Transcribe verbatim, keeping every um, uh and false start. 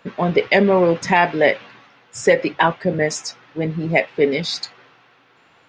on the emerald tablet, said the alchemist when he had finished.